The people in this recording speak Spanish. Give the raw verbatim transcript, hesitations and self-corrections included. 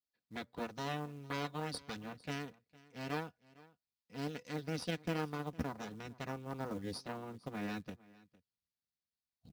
Me acuerdo de un mago español que era, él, él decía que era mago, pero realmente era un monologuista, un comediante.